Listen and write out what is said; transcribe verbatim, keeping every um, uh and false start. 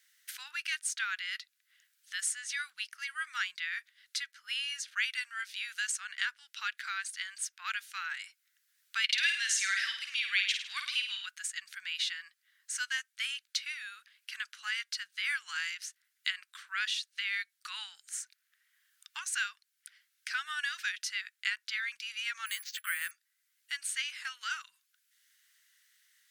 Before we get started, this is your weekly reminder to please rate and review this on Apple Podcasts and Spotify. By doing this, you are helping me reach more people with this information so that they too can apply it to their lives and crush their goals. Also, come on over to at DaringDVM on Instagram and say hello.